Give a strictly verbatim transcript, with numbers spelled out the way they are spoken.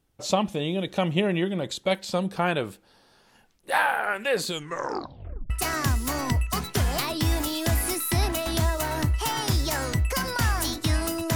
something, you're going to come here and you're going to expect some kind of, ah, this is...